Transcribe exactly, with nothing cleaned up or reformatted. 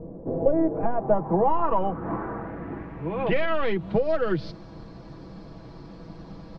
Sleep at the throttle. Whoa. Gary Porter.